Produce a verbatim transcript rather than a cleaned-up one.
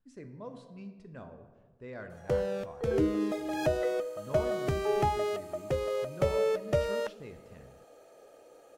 You say most need to know they are not taught, nor in the newspapers they read, nor in the church they attend.